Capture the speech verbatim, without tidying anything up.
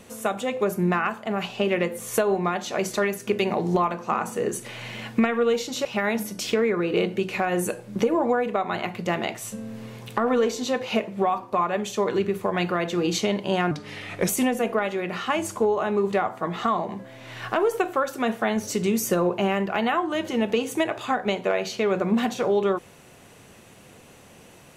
subject was math, and I hated it so much I started skipping a lot of classes. My relationship with parents deteriorated because they were worried about my academics. Our relationship hit rock bottom shortly before my graduation, and as soon as I graduated high school, I moved out from home. I was the first of my friends to do so, and I now lived in a basement apartment that I shared with a much older